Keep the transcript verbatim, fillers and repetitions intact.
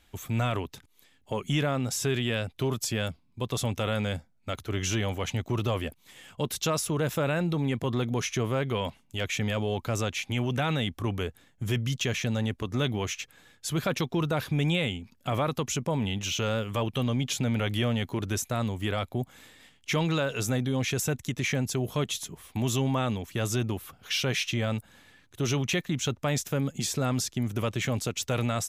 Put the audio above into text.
naród. O Iran, Syrię, Turcję, bo to są tereny, na których żyją właśnie Kurdowie. Od czasu referendum niepodległościowego, jak się miało okazać nieudanej próby wybicia się na niepodległość, słychać o Kurdach mniej, a warto przypomnieć, że w autonomicznym regionie Kurdystanu w Iraku ciągle znajdują się setki tysięcy uchodźców, muzułmanów, jazydów, chrześcijan, którzy uciekli przed państwem islamskim w dwa tysiące czternastym